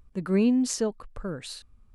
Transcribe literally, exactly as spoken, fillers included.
The green silk purse.